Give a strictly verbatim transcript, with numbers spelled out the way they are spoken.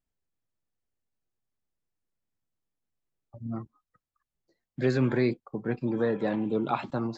بريزون بريك وبريكنج باد يعني دول احسن